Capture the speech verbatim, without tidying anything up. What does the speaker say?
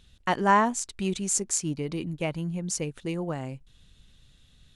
At last Beauty succeeded in getting him safely away.